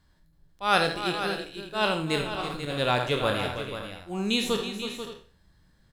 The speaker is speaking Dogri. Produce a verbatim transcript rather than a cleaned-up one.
भारत इक धर्म निरपेक्ष राज्य बनेआ उन्नी सौ